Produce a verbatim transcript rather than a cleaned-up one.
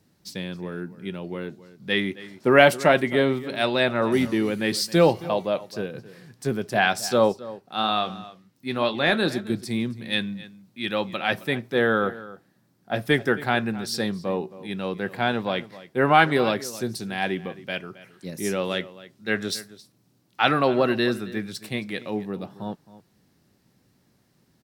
stand where, you know, where they the refs tried to give Atlanta a redo and they still held up to to the task. So, um, you know, Atlanta is a good team, and you know, but I think they're. I think they're kind of in the same boat. You know, they're kind of like, they remind me of like Cincinnati, but better. Yes. You know, like they're just, I don't know what it is that they just can't get over the hump